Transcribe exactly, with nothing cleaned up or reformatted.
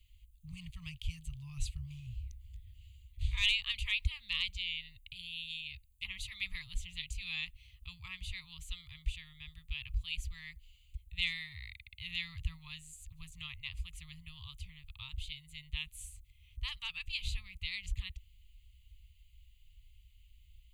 win for my kids, a loss for me. I, I'm trying to imagine a, and I'm sure maybe our listeners are too, a, a, I'm sure, well, some, I'm sure remember, but a place where there, there, there was, was not Netflix, there was no alternative options, and that's, that, that might be a show right there, just kind of